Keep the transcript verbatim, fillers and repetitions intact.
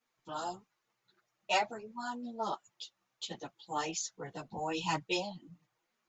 Well, everyone looked to the place where the boy had been.